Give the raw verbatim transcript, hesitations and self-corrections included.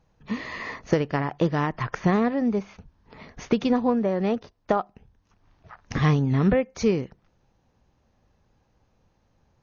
それから絵がたくさんあるんです。素敵な本だよね、きっと。はい、ナンバーツー。